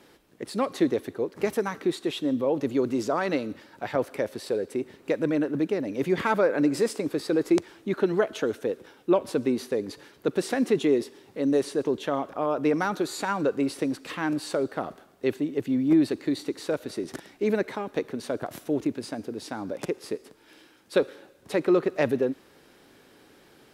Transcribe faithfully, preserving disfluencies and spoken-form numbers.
It's not too difficult. Get an acoustician involved. If you're designing a healthcare facility, get them in at the beginning. If you have a, an existing facility, you can retrofit lots of these things. The percentages in this little chart are the amount of sound that these things can soak up if, the, if you use acoustic surfaces. Even a carpet can soak up forty percent of the sound that hits it. So take a look at evidence.